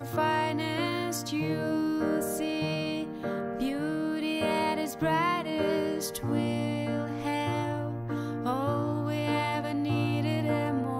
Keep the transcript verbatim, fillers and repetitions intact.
finest, you'll see beauty at its brightest. We'll have all we ever needed and more.